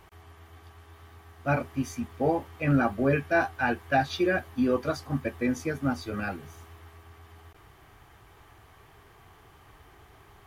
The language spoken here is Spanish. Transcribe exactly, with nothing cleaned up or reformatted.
Participó en la Vuelta al Táchira y otras competencias nacionales.